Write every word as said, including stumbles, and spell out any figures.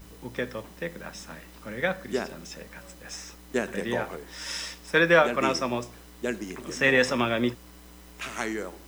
受け取ってください。これがクリスチャンの生活です。それではこの朝も聖霊様が見